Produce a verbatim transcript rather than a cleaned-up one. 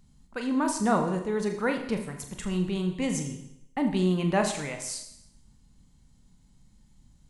But you must know that there is a great difference between being busy and being industrious.